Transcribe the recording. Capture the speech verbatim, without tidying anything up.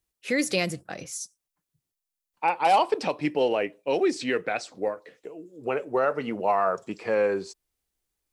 Here's Dan's advice. I, I often tell people, like, always do your best work when, wherever you are, because